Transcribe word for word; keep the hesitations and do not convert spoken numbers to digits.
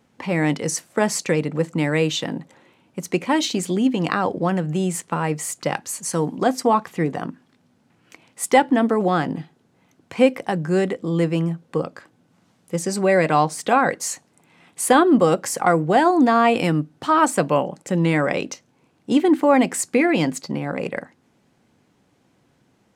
parent is frustrated with narration, it's because she's leaving out one of these five steps. So let's walk through them. Step number one, pick a good living book. This is where it all starts. Some books are well nigh impossible to narrate, even for an experienced narrator.